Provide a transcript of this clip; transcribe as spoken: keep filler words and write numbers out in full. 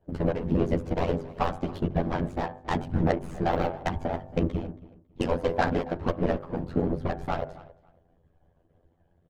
To what it views as today's faster, cheaper mindset and to promote slower, better thinking. He also founded the popular Cool Tools website.